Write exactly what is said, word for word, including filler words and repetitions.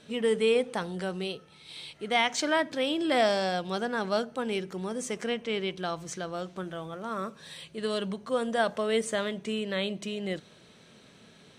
இடுதே தங்கமே. இது ஆக்சுவலாக ட்ரெயினில் மொதல் நான் ஒர்க் பண்ணியிருக்கும் போது செக்ரட்டேரியட்டில் ஆஃபீஸில் ஒர்க் பண்ணுறவங்கலாம் இது ஒரு புக்கு வந்து அப்போவே செவன்ட்டி நைன்டீன் இருக்கு.